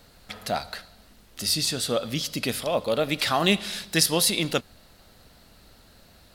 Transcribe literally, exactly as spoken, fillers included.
Tag. Das ist ja so eine wichtige Frage, oder? Wie kann ich das, was ich in der